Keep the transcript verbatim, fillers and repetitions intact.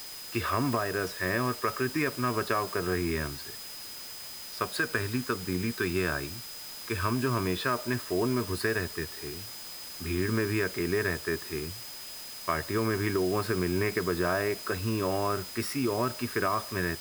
कि हम वायरस हैं और प्रकृति अपना बचाव कर रही है हमसे। सबसे पहली तब्दीली तो ये आई कि हम जो हमेशा अपने फ़ोन में घुसे रहते थे, भीड़ में भी अकेले रहते थे, पार्टियों में भी लोगों से मिलने के बजाय कहीं और किसी और की फिराक में रहते